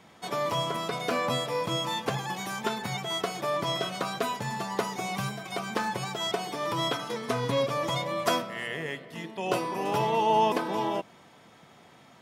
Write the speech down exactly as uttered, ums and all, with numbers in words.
Εκεί το πρώτο